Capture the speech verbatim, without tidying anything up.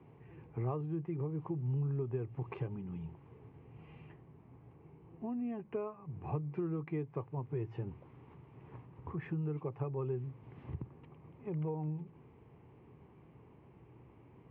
রাজনৈতিকভাবে খুব মূল্য দেওয়ার পক্ষে আমি নই। উনি একটা ভদ্রলোকের তকমা পেয়েছেন, খুব সুন্দর কথা বলেন এবং